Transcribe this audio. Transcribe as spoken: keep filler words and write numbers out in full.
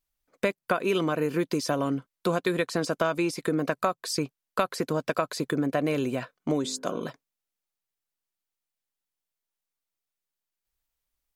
Pekka Ilmari Rytisalon tuhatyhdeksänsataaviisikymmentäkaksi kaksituhattakaksikymmentäneljä muistolle.